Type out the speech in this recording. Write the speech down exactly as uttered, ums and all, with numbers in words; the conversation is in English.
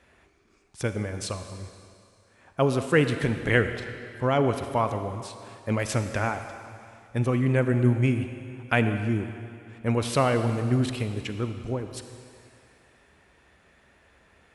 said the man softly. "I was afraid you couldn't bear it, for I was a father once, and my son died. And though you never knew me, I knew you, and was sorry when the news came that your little boy was..."